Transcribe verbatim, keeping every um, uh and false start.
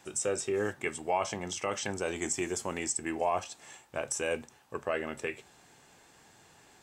It says here, gives washing instructions. As you can see, this one needs to be washed. That said, we're probably going to take